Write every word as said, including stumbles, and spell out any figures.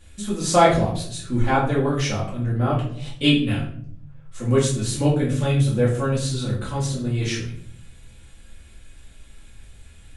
with the Cyclopses, who had their workshop under Mount Etna, from which the smoke and flames of their furnaces are constantly issuing.